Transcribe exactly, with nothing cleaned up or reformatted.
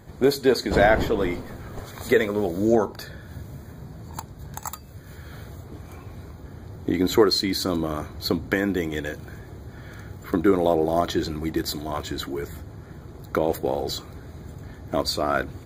This disc is actually getting a little warped. You can sort of see some uh, some bending in it from doing a lot of launches, and we did some launches with golf balls outside.